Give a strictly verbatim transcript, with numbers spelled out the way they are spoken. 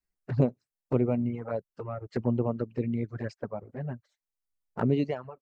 পরিবার নিয়ে বা তোমার হচ্ছে বন্ধু বান্ধবদের নিয়ে ঘুরে আসতে পারো, তাই না? আমি যদি আমার